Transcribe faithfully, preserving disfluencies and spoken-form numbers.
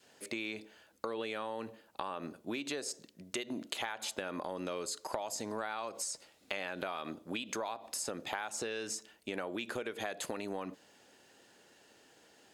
early on. Um, we just didn't catch them on those crossing routes, and um, we dropped some passes. You know, we could have had twenty-one